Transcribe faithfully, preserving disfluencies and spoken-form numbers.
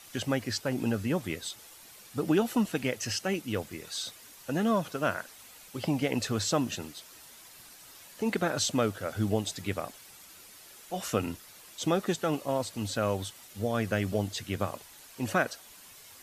just make a statement of the obvious. But we often forget to state the obvious, and then after that, we can get into assumptions. Think about a smoker who wants to give up. Often, smokers don't ask themselves why they want to give up. In fact,